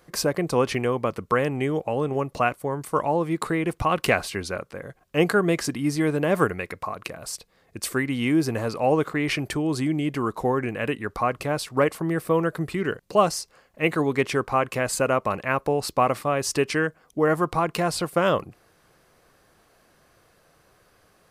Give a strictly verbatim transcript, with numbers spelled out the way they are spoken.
Second, to let you know about the brand new all-in-one platform for all of you creative podcasters out there. Anchor makes it easier than ever to make a podcast. It's free to use and has all the creation tools you need to record and edit your podcast right from your phone or computer. Plus, Anchor will get your podcast set up on Apple, Spotify, Stitcher, wherever podcasts are found.